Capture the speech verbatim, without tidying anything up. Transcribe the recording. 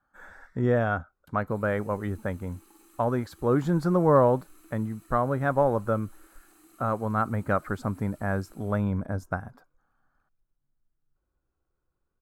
Yeah. Michael Bay, what were you thinking? All the explosions in the world, and you probably have all of them, uh, will not make up for something as lame as that.